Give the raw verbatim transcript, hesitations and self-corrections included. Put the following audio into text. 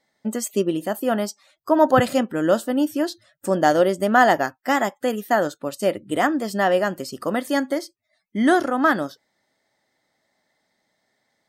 civilizaciones, como por ejemplo los fenicios, fundadores de Málaga, caracterizados por ser grandes navegantes y comerciantes, los romanos,